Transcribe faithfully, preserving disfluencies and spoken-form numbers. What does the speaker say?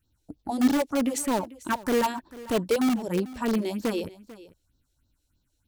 Andhra प्रदेशआव आपेला birthday महरै फालिनाय जायो।